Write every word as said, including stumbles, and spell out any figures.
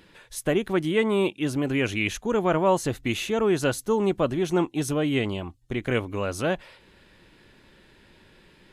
Старик в одеянии из медвежьей шкуры ворвался в пещеру и застыл неподвижным изваянием, прикрыв глаза